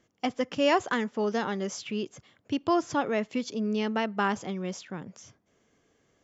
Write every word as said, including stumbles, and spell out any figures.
As the chaos unfolded on the streets people sought refuge in nearby bars and restaurants